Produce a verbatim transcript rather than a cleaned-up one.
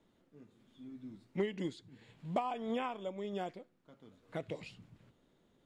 muy douze. muy douze ba ñaar la muy ñaata. quatorze quatorze.